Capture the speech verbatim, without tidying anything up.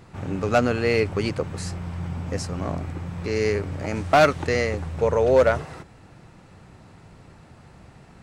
doblándole el cuellito, pues eso, ¿no? Que en parte corrobora